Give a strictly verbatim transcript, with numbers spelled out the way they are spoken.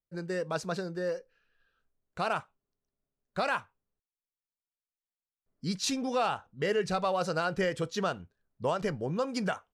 했는데 말씀하셨는데 가라 가라 이 친구가 매를 잡아와서 나한테 줬지만 너한테 못 넘긴다.